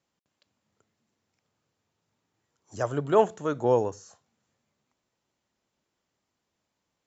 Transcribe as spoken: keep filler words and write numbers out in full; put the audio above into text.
я влюблен в твой голос